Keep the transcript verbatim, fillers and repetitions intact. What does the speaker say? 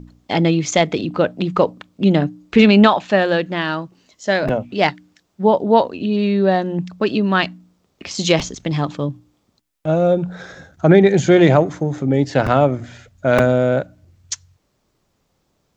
I know you've said that you've got you've got you know presumably not furloughed now. So no. yeah, what what you um, what you might suggest that's been helpful? Um, I mean, it was really helpful for me to have uh,